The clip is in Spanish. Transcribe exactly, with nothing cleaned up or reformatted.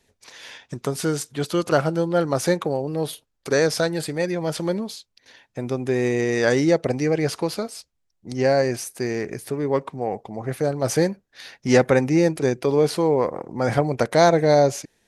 Entonces, yo estuve trabajando en un almacén como unos tres años y medio más o menos, en donde ahí aprendí varias cosas. Ya este, estuve igual como, como jefe de almacén y aprendí entre todo eso a manejar montacargas